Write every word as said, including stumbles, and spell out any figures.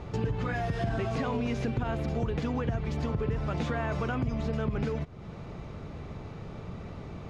They tell me it's impossible to do it, I'd be stupid if I tried, but I'm using a maneuver.